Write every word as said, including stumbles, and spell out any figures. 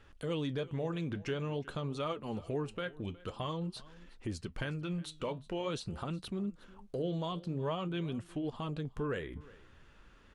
Early that morning the general comes out on horseback with the hounds, his dependents, dog boys and huntsmen, all mounted round him in full hunting parade.